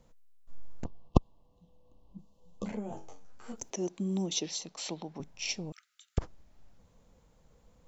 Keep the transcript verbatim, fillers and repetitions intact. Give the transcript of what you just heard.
брат как ты относишься к слову черт